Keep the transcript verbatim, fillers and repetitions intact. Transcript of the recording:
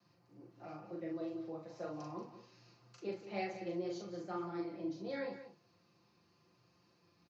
uh, we've been waiting for for so long. It's passed the initial design and engineering